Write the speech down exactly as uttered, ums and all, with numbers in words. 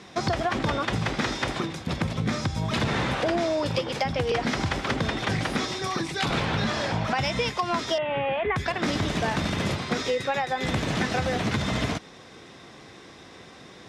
No te trampo, ¿no? Uy, te quitaste vida. Parece como que es la carne mítica, porque dispara tan, tan rápido.